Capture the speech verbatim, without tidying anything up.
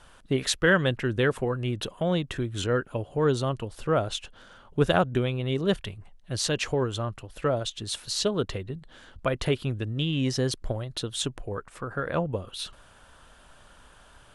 The experimenter therefore needs only to exert a horizontal thrust without doing any lifting, as such horizontal thrust is facilitated by taking the knees as points of support for her elbows.